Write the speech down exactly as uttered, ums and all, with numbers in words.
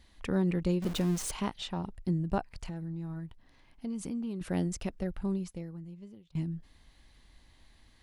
under David Jones's hat shop in the Buck Tavern yard, and his Indian friends kept their ponies there when they visited him.